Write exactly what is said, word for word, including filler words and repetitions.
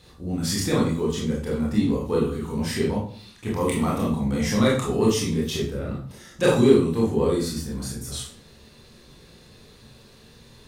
un sistema di coaching alternativo a quello che conoscevo, che poi ho chiamato unconventional coaching, eccetera, no? Da cui è venuto fuori il sistema senza sogni.